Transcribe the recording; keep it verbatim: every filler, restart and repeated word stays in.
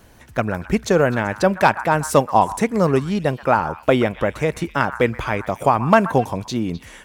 กำลังพิจารณาจำกัดการส่งออกเทคโนโลยีดังกล่าวไปยังประเทศที่อาจเป็นภัยต่อความมั่นคงของจีน